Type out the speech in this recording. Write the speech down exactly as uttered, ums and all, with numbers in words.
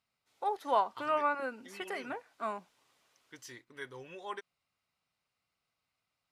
어 좋아. 그러면은 실제 인물? 어. 그치. 근데 너무 어려